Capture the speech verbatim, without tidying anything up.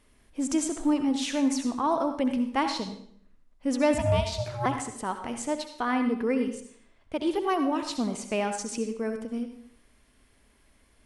His disappointment shrinks from all open confession. His resignation collects itself by such fine degrees that even my watchfulness fails to see the growth of it.